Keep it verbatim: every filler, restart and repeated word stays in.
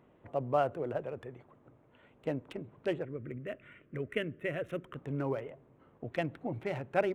طبات والهدرة هذه كلها كانت كانت تجربة بالكدا لو كانت فيها صدقة النوايا وكانت تكون فيها تربية